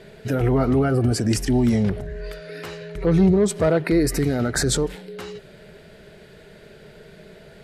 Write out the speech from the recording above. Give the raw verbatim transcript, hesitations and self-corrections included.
de los lugares donde se distribuyen los libros para que estén al acceso